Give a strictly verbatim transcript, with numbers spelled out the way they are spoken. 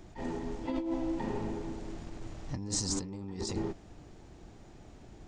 And this is the new music.